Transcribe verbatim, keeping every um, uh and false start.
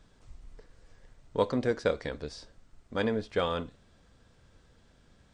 Welcome to Excel Campus. My name is John.